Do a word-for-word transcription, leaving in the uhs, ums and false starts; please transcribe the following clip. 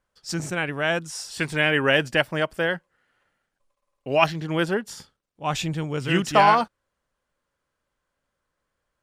Cincinnati Reds. Cincinnati Reds definitely up there. Washington Wizards. Washington Wizards. Utah. Yeah.